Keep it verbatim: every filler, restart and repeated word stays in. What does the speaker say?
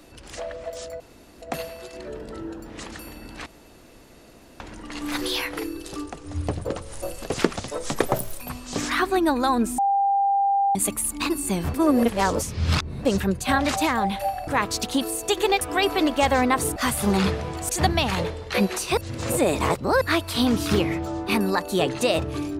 Come here. Traveling alone is expensive. Boom goes. Moving from town to town. Scratch to keep sticking and scraping together enough hustling to the man. Until it, I came here. And lucky I did.